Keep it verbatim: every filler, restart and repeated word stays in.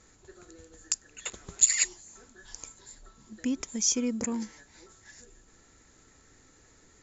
битва серебро